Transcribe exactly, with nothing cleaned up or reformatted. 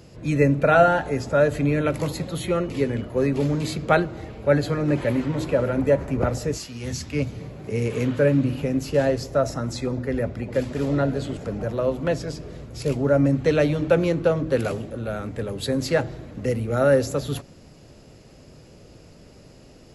Y de entrada está definido en la Constitución y en el Código Municipal cuáles son los mecanismos que habrán de activarse si es que eh, entra en vigencia esta sanción que le aplica el tribunal de suspenderla dos meses. Seguramente el ayuntamiento, ante la, la, ante la ausencia derivada de esta suspensión,